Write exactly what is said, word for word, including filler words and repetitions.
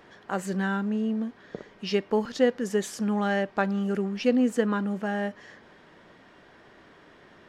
a známým, že pohřeb zesnulé paní Růženy Zemanové